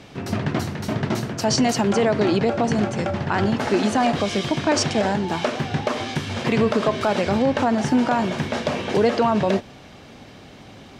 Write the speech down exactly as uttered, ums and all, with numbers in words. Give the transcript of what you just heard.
자신의 잠재력을 이백 퍼센트, 아니 그 이상의 것을 폭발시켜야 한다. 그리고 그것과 내가 호흡하는 순간 오랫동안 멈